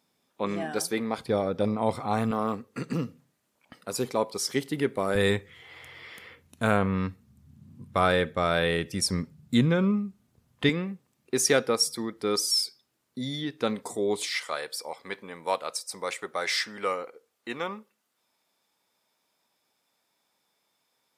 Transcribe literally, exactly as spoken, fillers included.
Und ja. deswegen macht ja dann auch einer, also ich glaube, das Richtige bei, ähm, bei, bei diesem Innen-Ding ist ja, dass du das I dann groß schreibst, auch mitten im Wort. Also zum Beispiel bei SchülerInnen.